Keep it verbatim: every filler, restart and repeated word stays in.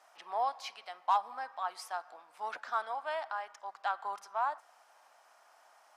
Մոտ, չգիտեմ, պահում է պայուսակում, որքանով է այդ օգտագործված